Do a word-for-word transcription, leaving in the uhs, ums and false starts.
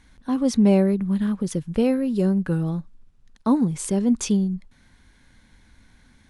I was married when I was a very young girl, only seventeen.